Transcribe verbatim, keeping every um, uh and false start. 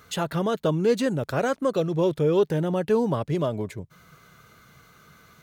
શાખામાં તમને જે નકારાત્મક અનુભવ થયો તેના માટે હું માફી માંગું છું.